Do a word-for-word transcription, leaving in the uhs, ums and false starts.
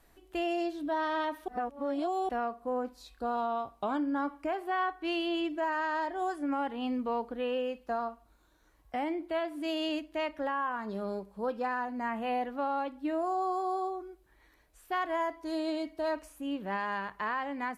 Tésbe folyó a kocska, annak közepébe rozmarin bokréta. Öntözzétek, lányok, hogy elnehér vagyjon, szeretőtök szíve el ne